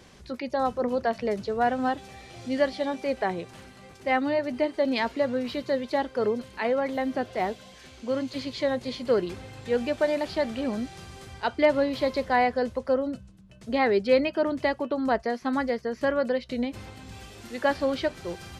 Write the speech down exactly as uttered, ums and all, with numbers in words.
चुकीचा वापर होत असल्याचे वारंवार निदर्शनास येत आहे. त्यामुळे विद्यार्थ्यांनी आपल्या भविष्याचा विचार करून आईवडिलांचा त्याग, गुरूंची शिक्षणाची शिदोरी योग्यपणे लक्षात घेऊन आपल्या भविष्याचे कायाकल्प करून घ्यावे, जेणेकरून त्या कुटुंबाचा, समाजाचा सर्व दृष्टीने विकास होऊ शकतो.